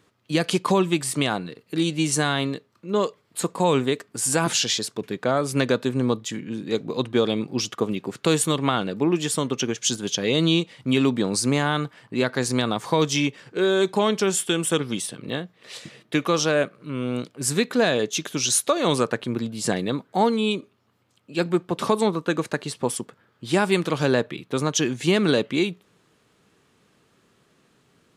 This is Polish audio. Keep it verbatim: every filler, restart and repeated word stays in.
jakiekolwiek zmiany, redesign, no cokolwiek, zawsze się spotyka z negatywnym odci- jakby odbiorem użytkowników. To jest normalne, bo ludzie są do czegoś przyzwyczajeni, nie lubią zmian, jakaś zmiana wchodzi, yy, kończę z tym serwisem, nie? Tylko że yy, zwykle ci, którzy stoją za takim redesignem, oni jakby podchodzą do tego w taki sposób. Ja wiem trochę lepiej, to znaczy wiem lepiej,